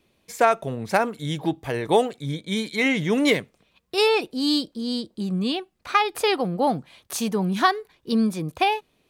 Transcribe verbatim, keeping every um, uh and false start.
일사공삼 이구팔공 이이일육님 일이이이님 팔칠공공 지동현 임진태